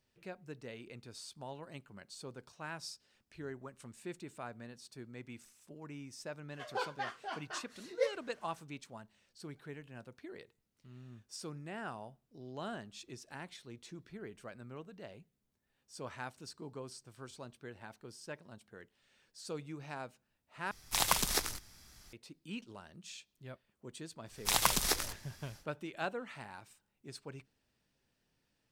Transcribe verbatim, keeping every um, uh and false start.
up the day into smaller increments. So the class period went from fifty-five minutes to maybe forty-seven minutes or something like that. But he chipped a little bit off of each one. So he created another period. Mm. So now lunch is actually two periods right in the middle of the day. So half the school goes to the first lunch period, half goes to the second lunch period. So you have half to eat lunch, yep. which is my favorite part. But the other half is what he